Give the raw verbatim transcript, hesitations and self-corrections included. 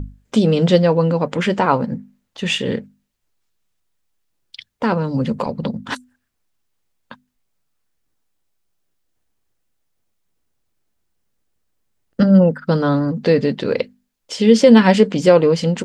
地名真叫温哥华，不是大文，就是大文，我就搞不懂。嗯，可能对对对，其实现在还是比较流行